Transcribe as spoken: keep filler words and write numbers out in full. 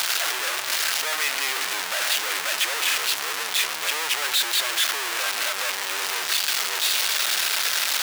Well, I mean, you go back to where you met George first of all, didn't you? George went to the same school then, and then there was, there was